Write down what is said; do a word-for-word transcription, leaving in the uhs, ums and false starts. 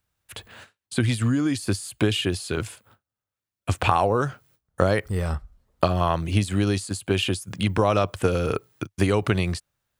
So he's really suspicious of of power, right? Yeah. Um, he's really suspicious. You brought up the the openings